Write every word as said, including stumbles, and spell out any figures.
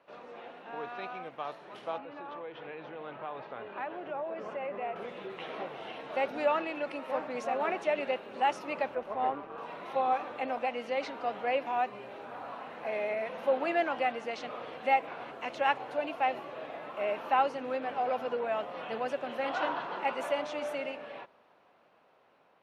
who are thinking about, about the situation in Israel and Palestine? I would always say that, that we're only looking for peace. I want to tell you that last week I performed for an organization called Braveheart, uh, for women organization that attract twenty-five thousand women all over the world. There was a convention at the Century City.